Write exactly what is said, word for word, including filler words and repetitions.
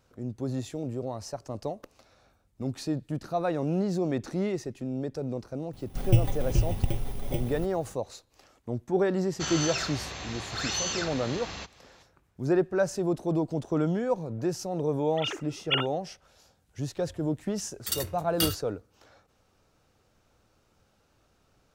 une position durant un certain temps. Donc c'est du travail en isométrie et c'est une méthode d'entraînement qui est très intéressante pour gagner en force. Donc pour réaliser cet exercice, il vous suffit simplement d'un mur. Vous allez placer votre dos contre le mur, descendre vos hanches, fléchir vos hanches, jusqu'à ce que vos cuisses soient parallèles au sol.